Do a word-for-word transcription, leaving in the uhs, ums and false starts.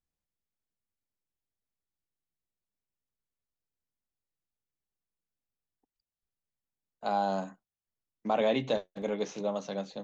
Ah, Margarita, creo que se llama esa canción.